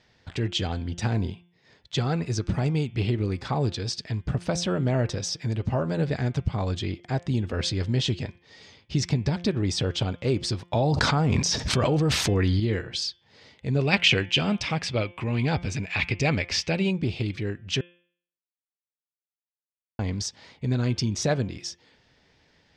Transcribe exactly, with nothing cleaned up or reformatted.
Doctor John Mitani. John is a primate behavioral ecologist and professor emeritus in the Department of Anthropology at the University of Michigan. He's conducted research on apes of all kinds for over forty years. In the lecture, John talks about growing up as an academic studying behavior during times in the nineteen seventies.